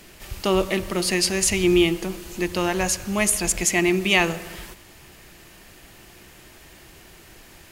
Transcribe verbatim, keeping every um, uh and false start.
todo el proceso de seguimiento de todas las muestras que se han enviado